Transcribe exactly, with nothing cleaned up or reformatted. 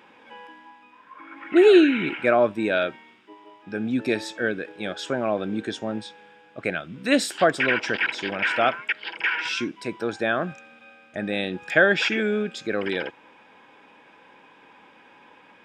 Whee! Get all of the uh, the mucus, or the, you know, swing on all the mucus ones. Okay, now this part's a little tricky, so you want to stop, shoot, take those down, and then parachute to get over the other.